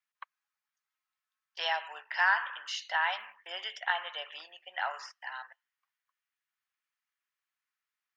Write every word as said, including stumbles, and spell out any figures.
Der Vulkan in Stein bildet eine der wenigen Ausnahmen.